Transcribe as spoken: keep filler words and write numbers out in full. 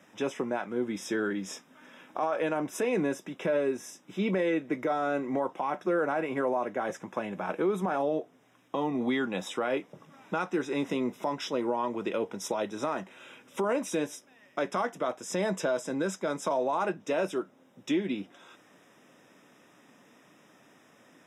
just from that movie series. Uh, and I'm saying this because he made the gun more popular, and I didn't hear a lot of guys complain about it. It was my own, own weirdness, right? Not there's anything functionally wrong with the open slide design. For instance, I talked about the sand test, and this gun saw a lot of desert duty.